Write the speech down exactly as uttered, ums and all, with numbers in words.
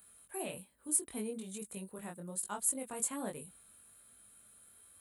Pray, whose opinion did you think would have the most obstinate vitality?